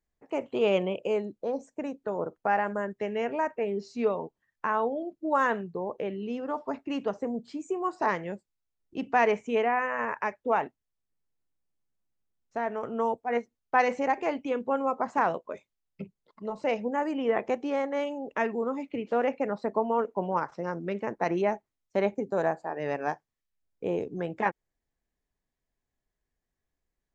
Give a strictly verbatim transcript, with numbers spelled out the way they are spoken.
que tiene el escritor para mantener la atención, aun cuando el libro fue escrito hace muchísimos años y pareciera actual. O sea, no, no pare, pareciera que el tiempo no ha pasado, pues. No sé, es una habilidad que tienen algunos escritores que no sé cómo, cómo hacen. A mí me encantaría ser escritora, o sea, de verdad, eh, me encanta.